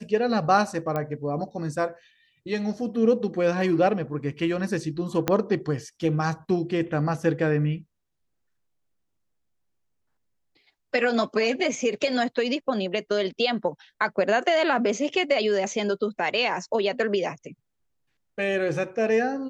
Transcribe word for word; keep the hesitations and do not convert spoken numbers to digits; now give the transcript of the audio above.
siquiera las bases para que podamos comenzar y en un futuro tú puedas ayudarme, porque es que yo necesito un soporte, pues, ¿qué más tú que estás más cerca de mí? Pero no puedes decir que no estoy disponible todo el tiempo. Acuérdate de las veces que te ayudé haciendo tus tareas, o ya te olvidaste. Pero esas tareas